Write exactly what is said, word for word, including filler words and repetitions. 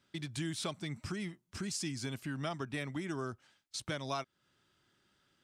to do something pre preseason. If you remember, Dan Wiederer spent a lot